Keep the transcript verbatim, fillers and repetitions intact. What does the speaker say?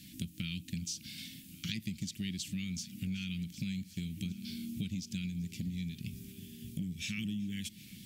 the Falcons. I think his greatest runs are not on the playing field, but what he's done in the community. Well, how do you actually